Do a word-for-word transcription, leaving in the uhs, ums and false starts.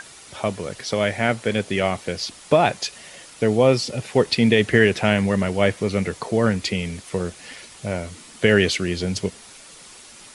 public. So I have been at the office, but there was a fourteen day period of time where my wife was under quarantine for uh, various reasons.